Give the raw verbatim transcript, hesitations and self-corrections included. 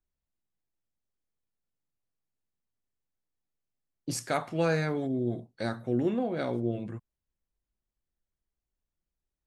Escápula é o, é a coluna ou é o ombro?